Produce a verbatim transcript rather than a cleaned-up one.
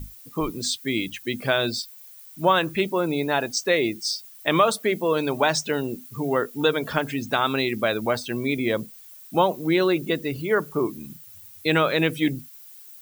Putin's speech because, one, people in the United States and most people in the Western who are, live in countries dominated by the Western media won't really get to hear Putin. You know, and if you